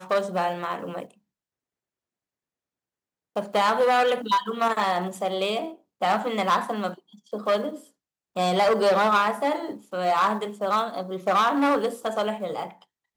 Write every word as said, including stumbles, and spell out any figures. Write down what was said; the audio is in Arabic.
معرفهاش بقى المعلومة دي. طب تعرفي بقى أقولك معلومة مسلية، تعرفي إن العسل ما بينقصش خالص؟ يعني لقوا جرار عسل في عهد الفراعنة الفراعنة ولسه صالح للأكل.